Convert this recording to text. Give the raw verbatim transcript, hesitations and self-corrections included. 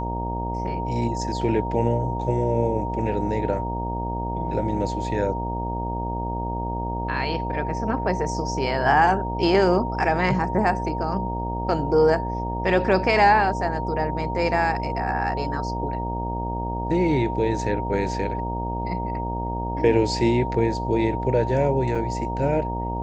Sí. y se suele pono- como poner negra de la misma suciedad. Ay, espero que eso no fuese suciedad. Ew, ahora me dejaste así con, con duda. Pero creo que era, o sea, naturalmente era, era arena oscura. Sí, puede ser, puede ser. Pero sí, pues voy a ir por allá, voy a visitar.